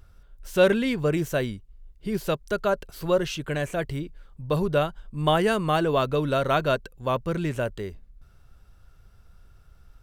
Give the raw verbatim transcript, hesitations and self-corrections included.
सरली वरिसाई ही सप्तकात स्वर शिकण्यासाठी बहुधा मायामालवागौला रागात वापरली जाते.